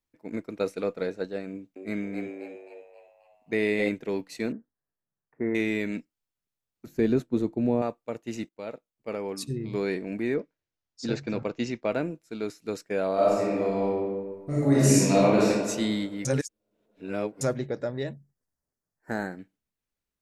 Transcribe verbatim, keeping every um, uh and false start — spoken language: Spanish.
Me contaste la otra vez allá en, en- en- de introducción que usted los puso como a participar para vol- Sí, lo de un video y los que no exacto. participaran se los, los quedaba haciendo Un quiz. una evaluación. Sí, ¿Se les la wea. aplicó también? Ja.